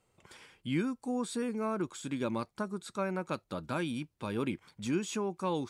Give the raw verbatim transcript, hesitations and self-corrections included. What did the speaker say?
有効性がある薬が全く使えなかっただいいっ波より重症化を